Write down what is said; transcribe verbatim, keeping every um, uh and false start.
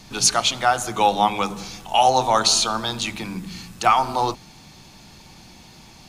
discussion guides that go along with all of our sermons. You can download